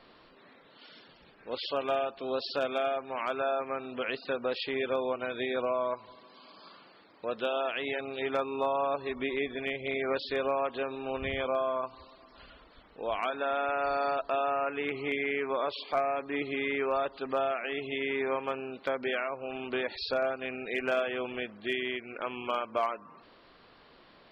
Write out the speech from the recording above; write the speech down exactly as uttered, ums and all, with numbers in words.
والصلاة والسلام على من بعث بشيرا ونذيرا وداعيا إلى الله بإذنه وسراجا منيرا وعلى آله وأصحابه وأتباعه ومن تبعهم بإحسان إلى يوم الدين. أما بعد،